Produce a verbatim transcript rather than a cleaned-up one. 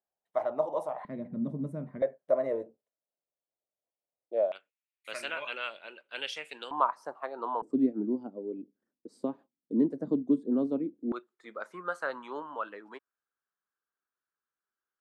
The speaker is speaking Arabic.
فإحنا بناخد أصغر حاجة، إحنا بناخد مثلًا حاجات تمانية بت. ياه! بس فاللي هو أنا أنا أنا أنا شايف إن هم أحسن حاجة إن هم المفروض يعملوها أو ال الصح إن أنت تاخد جزء نظري وتبقى في مثلًا يوم والّا يومين